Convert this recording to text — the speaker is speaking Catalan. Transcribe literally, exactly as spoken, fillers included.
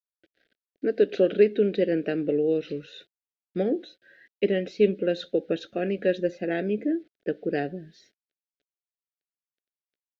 No tots els rítons eren tan valuosos; molts eren simples copes còniques de ceràmica, decorades.